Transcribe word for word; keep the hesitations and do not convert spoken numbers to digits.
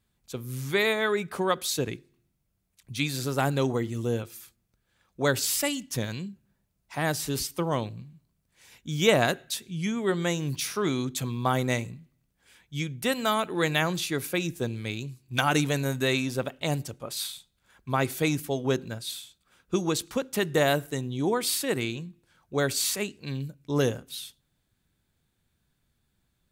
It's a very corrupt city. Jesus says, I know where you live, where Satan has his throne. Yet you remain true to my name. You did not renounce your faith in me, not even in the days of Antipas, my faithful witness, who was put to death in your city where Satan lives.